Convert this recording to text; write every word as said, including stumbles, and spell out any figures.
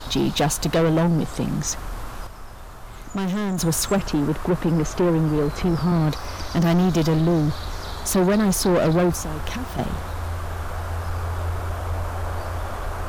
just to go along with things. My hands were sweaty with gripping the steering wheel too hard, and I needed a loo, so when I saw a roadside cafe,